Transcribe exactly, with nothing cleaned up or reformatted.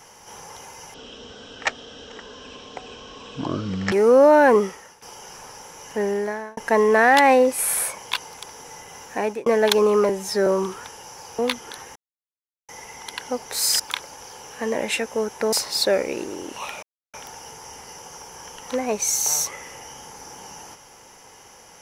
Yun. Hala, ka nice. Ay, di na lagi ni ma-zoom. Oops. Ano na siya kuto? Sorry. Nice.